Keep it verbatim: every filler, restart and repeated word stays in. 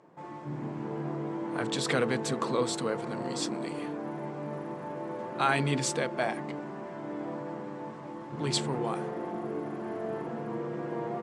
I've just got a bit too close to everything recently. I need to step back. At least for a while.